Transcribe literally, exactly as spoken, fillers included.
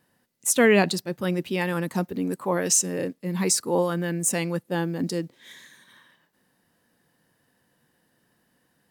started out just by playing the piano and accompanying the chorus in, in high school, and then sang with them and did